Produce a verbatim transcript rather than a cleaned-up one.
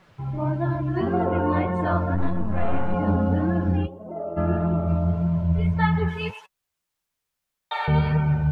For the losing myself and I'm afraid of losing you. This battle keeps